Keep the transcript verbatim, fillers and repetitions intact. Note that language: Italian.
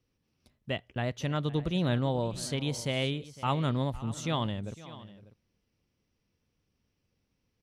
Beh, l'hai accennato tu prima, il nuovo Serie sei ha una nuova funzione. Per...